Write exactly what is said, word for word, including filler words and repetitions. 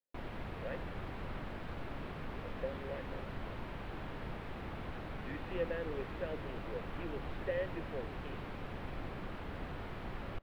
Right? I'm telling you right now. Do you see a man who excels in his work? He will stand before the king.